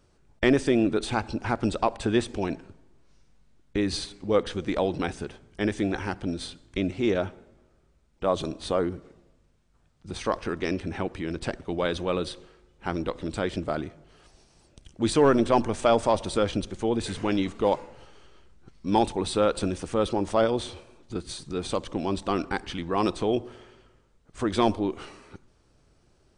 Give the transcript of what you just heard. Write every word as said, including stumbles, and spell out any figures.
Anything that happen, happens up to this point is, works with the old method. Anything that happens in here doesn't. So the structure, again, can help you in a technical way as well as having documentation value. We saw an example of fail-fast assertions before. This is when you've got multiple asserts, and if the first one fails, the, the subsequent ones don't actually run at all. For example,